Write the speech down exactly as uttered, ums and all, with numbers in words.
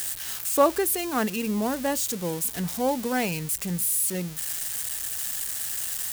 Focusing on eating more vegetables and whole grains can sig-